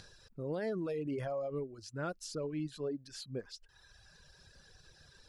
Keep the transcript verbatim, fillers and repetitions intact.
The landlady, however, was not so easily dismissed.